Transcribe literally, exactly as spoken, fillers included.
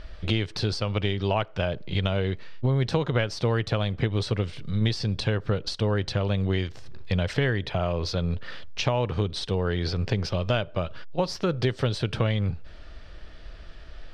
give to somebody like that. You know, when we talk about storytelling, people sort of misinterpret storytelling with, you know, fairy tales and childhood stories and things like that. But what's the difference between